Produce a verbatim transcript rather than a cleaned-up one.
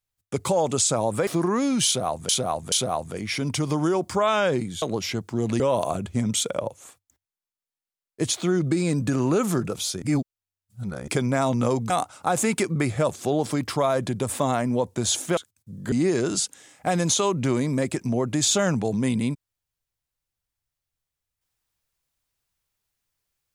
The call to salvation through salva- salva- salvation to the real prize, fellowship, really God Himself. It's through being delivered of sin, and they can now know God. I think it would be helpful if we tried to define what this fellowship is, and in so doing, make it more discernible, meaning